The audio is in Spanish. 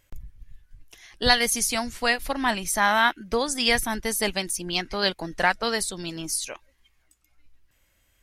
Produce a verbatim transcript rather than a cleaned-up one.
La decisión fue formalizada dos días antes del vencimiento del contrato de suministro.